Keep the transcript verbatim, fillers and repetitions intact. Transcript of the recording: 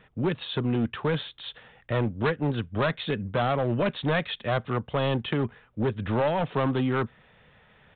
with some new twists, and Britain's Brexit battle. What's next after a plan to withdraw from the Europe?